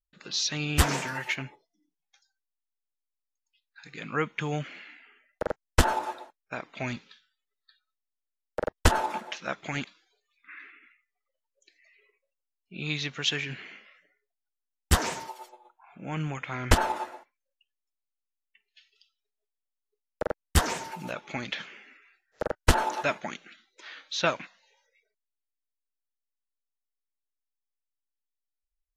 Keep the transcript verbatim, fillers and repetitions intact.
the same direction. Again, rope tool. That point. Up to that point. Easy precision. One more time. That point. That point. So,